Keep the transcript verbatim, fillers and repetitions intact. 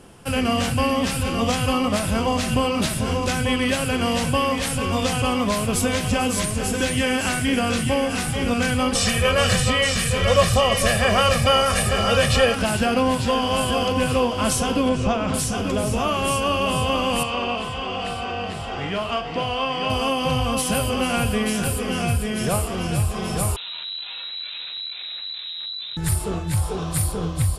یا